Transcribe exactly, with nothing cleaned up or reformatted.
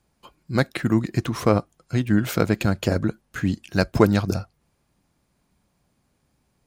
McCulloch étouffa Ridulf avec un câble, puis la poignarda.